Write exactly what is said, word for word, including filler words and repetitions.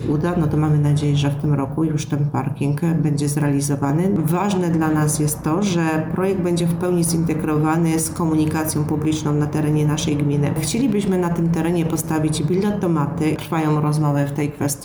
uda, no to mamy nadzieję, że w tym roku już ten parking będzie zrealizowany. Ważne dla nas jest to, że projekt będzie w pełni zintegrowany z komunikacją publiczną na terenie naszej gminy. Chcielibyśmy na tym terenie postawić bibliotomaty. Trwają rozmowy w tej kwestii